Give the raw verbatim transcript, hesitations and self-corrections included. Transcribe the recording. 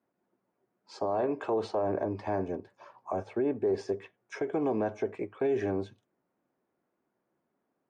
Sine, cosine, and tangent are three basic trigonometric equations.